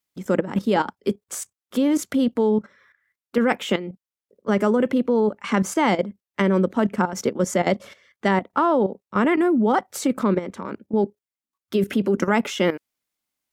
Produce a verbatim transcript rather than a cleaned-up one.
you thought about here. It gives people direction. Like a lot of people have said, and on the podcast it was said that, oh, I don't know what to comment on. Well, give people direction.